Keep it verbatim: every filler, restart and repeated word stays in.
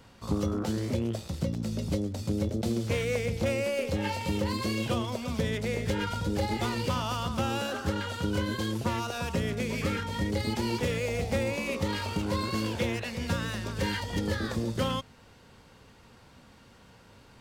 Hey, hey, come here, Bahamas holiday. Hey, hey, get in line. Come